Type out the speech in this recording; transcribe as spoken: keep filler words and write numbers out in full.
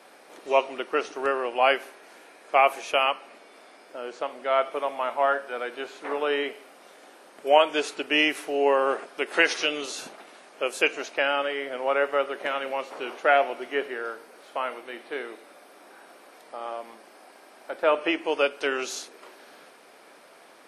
Welcome to Crystal River of Life Coffee Shop. Uh, there's something God put on my heart that I just really want this to be for the Christians of Citrus County, and whatever other county wants to travel to get here. It's fine with me too. Um, I tell people that there's